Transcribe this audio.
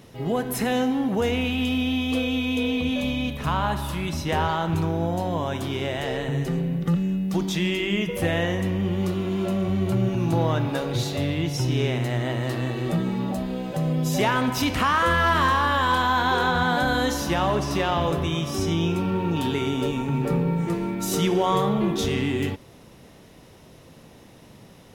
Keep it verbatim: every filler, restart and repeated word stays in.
我曾为他许下诺言，不知怎么能实现。想起他小小的心灵，希望只